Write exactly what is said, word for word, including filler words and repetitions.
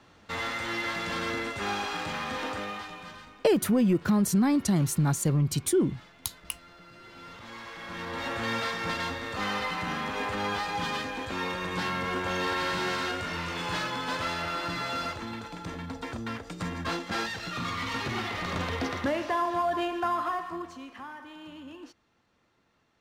eight wey you count nine times na seventy-two.